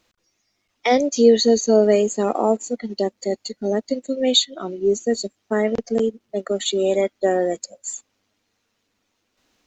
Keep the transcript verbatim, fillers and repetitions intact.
End-user surveys are also conducted to collect information on usage of privately negotiated derivatives.